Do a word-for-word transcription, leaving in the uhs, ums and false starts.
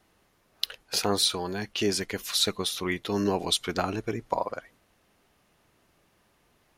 Sansone chiese che fosse costruito un nuovo ospedale per i poveri.